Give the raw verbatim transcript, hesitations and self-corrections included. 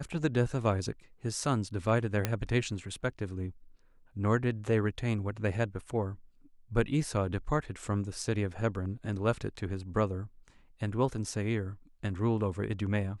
After the death of Isaac, his sons divided their habitations respectively, nor did they retain what they had before. But Esau departed from the city of Hebron, and left it to his brother, and dwelt in Seir, and ruled over Idumea.